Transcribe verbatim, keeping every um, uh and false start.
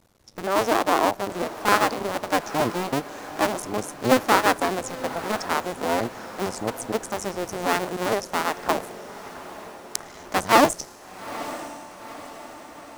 Genauso aber auch, wenn Sie Ihr Fahrrad in die Reparatur geben, es muss Ihr Fahrrad sein, das Sie repariert haben wollen, und es nutzt nichts, dass Sie sozusagen ein neues Fahrrad kaufen. Das heißt,